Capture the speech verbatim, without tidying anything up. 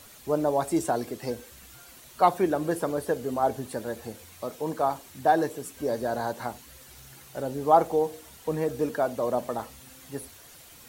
वह नवासी साल के थे। काफ़ी लंबे समय से बीमार भी चल रहे थे और उनका डायलिसिस किया जा रहा था। रविवार को उन्हें दिल का दौरा पड़ा, जिस